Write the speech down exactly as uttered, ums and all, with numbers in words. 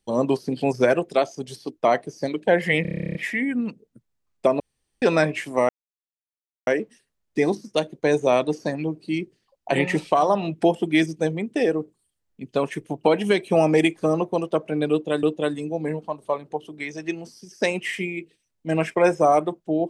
falando assim com zero traço de sotaque, sendo que a gente tá no Brasil, né? A gente vai, vai ter um sotaque pesado, sendo que a gente fala um português o tempo inteiro. Então, tipo, pode ver que um americano, quando tá aprendendo outra, outra língua, mesmo quando fala em português, ele não se sente menosprezado por